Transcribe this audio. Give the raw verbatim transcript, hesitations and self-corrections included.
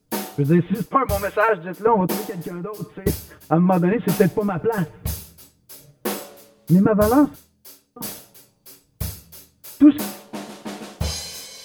Je veux dire, si c'est pas un bon message, dites-le, on va trouver quelqu'un d'autre, tu sais. À un moment donné, c'est peut-être pas ma place. Mais ma valeur, tout ce